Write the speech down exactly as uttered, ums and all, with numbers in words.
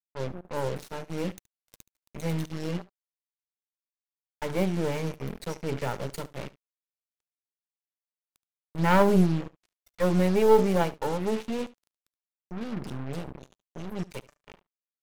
or, or Soviet, then here I didn't do anything. It's okay, drop. It's okay. Now we, so maybe we'll be like over here. Mm-hmm. Let me fix it.